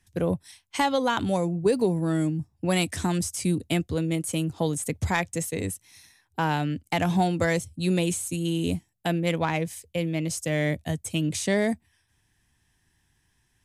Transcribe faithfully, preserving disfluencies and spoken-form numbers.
hospital have a lot more wiggle room when it comes to implementing holistic practices. Um, at a home birth, you may see a midwife administer a tincture